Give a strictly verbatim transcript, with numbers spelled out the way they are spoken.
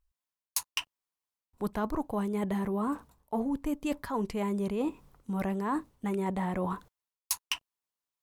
Mũtambũrũko wa Nyandarua ũhutĩtie kauntĩ ya Nyeri, Murang'a na Nyandarua